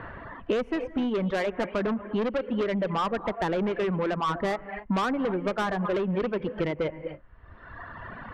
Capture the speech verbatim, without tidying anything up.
S S B என்றழைக்கப்படும் இருபத்தி இரண்டு மாவட்ட தலைமைகள் மூலமாக மாநில விவகாரங்களை நிர்வகிக்கிறது.